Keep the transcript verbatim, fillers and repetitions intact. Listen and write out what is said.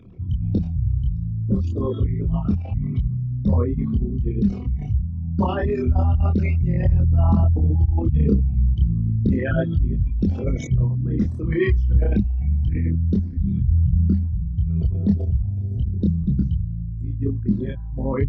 то и будет. Мои раны не забудет ни один рожденный свыше сын. Видел гнев мой